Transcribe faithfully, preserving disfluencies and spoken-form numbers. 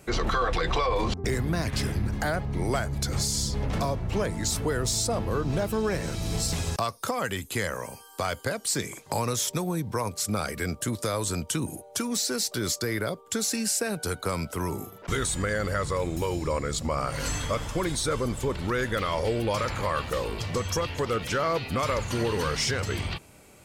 are currently closed. Imagine Atlantis, a place where summer never ends. A Cardi Carol by Pepsi. On a snowy Bronx night in two thousand two, two sisters stayed up to see Santa come through. This man has a load on his mind. A twenty-seven foot rig and a whole lot of cargo. The truck for the job, not a Ford or a Chevy.